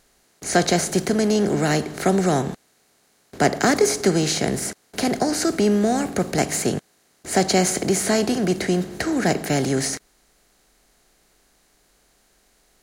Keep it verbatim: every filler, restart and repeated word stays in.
such as determining right from wrong. But other situations can also be more perplexing, such as deciding between two right values.